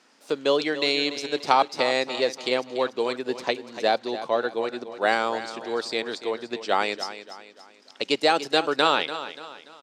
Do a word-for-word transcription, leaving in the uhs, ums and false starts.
familiar names in the top ten. He has Cam Ward going to the Titans, Abdul Carter going to the Browns, Shedeur Sanders going to the Giants. I get down to number nine.